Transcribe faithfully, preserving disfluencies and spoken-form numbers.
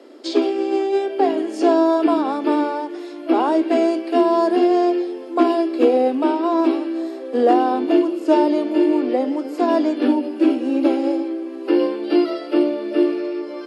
시멘서 마마 발베카르 말케마 la muzzale mulle muzzale